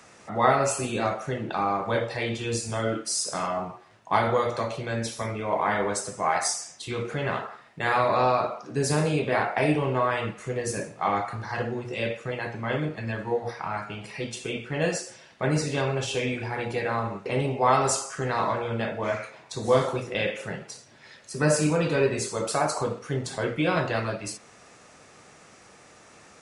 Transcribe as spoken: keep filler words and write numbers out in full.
wirelessly uh, print uh, web pages, notes, um, iWork documents from your iOS device to your printer. Now, uh, there's only about eight or nine printers that are compatible with AirPrint at the moment, and they're all, uh, I think, H P printers. But in this video, I'm going to show you how to get um, any wireless printer on your network to work with AirPrint. So basically, you want to go to this website. It's called Printopia, and download this.